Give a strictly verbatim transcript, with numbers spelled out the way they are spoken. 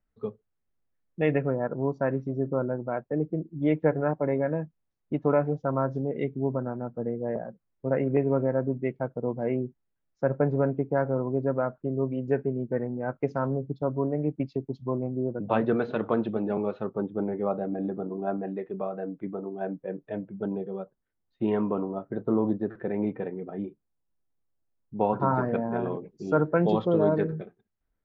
को। नहीं देखो यार, वो सारी चीजें तो अलग बात है, लेकिन ये करना पड़ेगा ना कि थोड़ा सा समाज में एक वो बनाना पड़ेगा यार। थोड़ा इमेज वगैरह भी देखा करो भाई। सरपंच बन के क्या करोगे जब आपके लोग इज्जत ही नहीं करेंगे, आपके सामने कुछ और बोलेंगे, पीछे कुछ बोलेंगे, ये भाई बताओ। जब मैं सरपंच बन जाऊंगा, सरपंच बनने के बाद एमएलए बनूंगा, एमएलए के बाद एमपी बनूंगा, एमपी बनने के बाद सीएम बनूंगा, फिर तो लोग इज्जत करेंगे ही करेंगे भाई। बहुत हाँ इज्जत करते हैं यार, लोग। सरपंच पोस्ट तो को यार, इज्जत करते हैं।